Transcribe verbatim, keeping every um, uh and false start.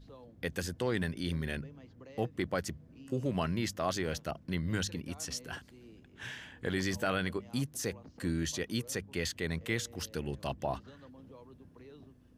että se toinen ihminen oppii paitsi puhumaan niistä asioista, niin myöskin itsestään. Eli siis tällainen niin kuin itsekkyys ja itsekeskeinen keskustelutapa